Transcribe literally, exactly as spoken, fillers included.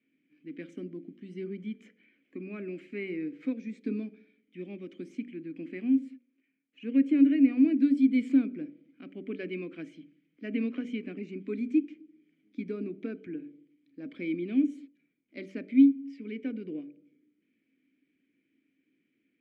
Des personnes beaucoup plus érudites que moi l'ont fait fort justement durant votre cycle de conférences. Je retiendrai néanmoins deux idées simples à propos de la démocratie. La démocratie est un régime politique qui donne au peuple la prééminence. Elle s'appuie sur l'état de droit.